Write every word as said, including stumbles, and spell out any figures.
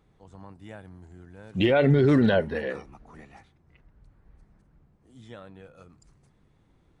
O zaman diğer mühürler... Diğer mühür nerede? Yani...